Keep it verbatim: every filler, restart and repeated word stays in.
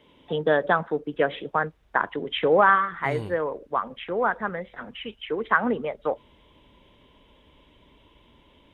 您的丈夫比较喜欢打足球啊，还是网球啊，嗯、他们想去球场里面做。